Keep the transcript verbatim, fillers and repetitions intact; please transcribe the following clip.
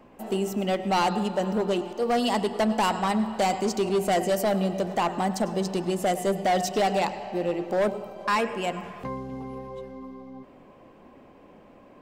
तीस मिनट बाद ही बंद हो गई। तो वहीं अधिकतम तापमान तैंतीस डिग्री सेल्सियस और न्यूनतम तापमान छब्बीस डिग्री सेल्सियस दर्ज किया गया। Bureau report I P N.